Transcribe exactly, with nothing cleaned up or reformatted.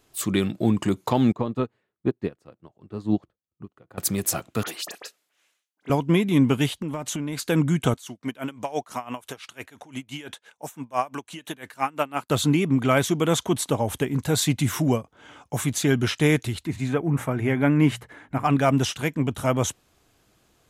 zu dem Unglück kommen konnte, wird derzeit noch untersucht. Ludger Kazmierzak berichtet. Laut Medienberichten war zunächst ein Güterzug mit einem Baukran auf der Strecke kollidiert. Offenbar blockierte der Kran danach das Nebengleis, über das kurz darauf der Intercity fuhr. Offiziell bestätigt ist dieser Unfallhergang nicht. Nach Angaben des Streckenbetreibers